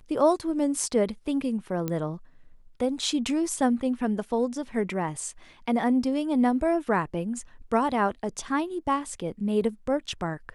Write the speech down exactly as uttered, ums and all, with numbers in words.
The old woman stood thinking for a little. Then she drew something from the folds of her dress, and undoing a number of wrappings, brought out a tiny basket made of birch bark.